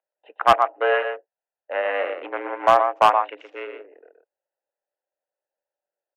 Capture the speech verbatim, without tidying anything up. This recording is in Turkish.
İki katlı, e, inanılmaz bahçesi,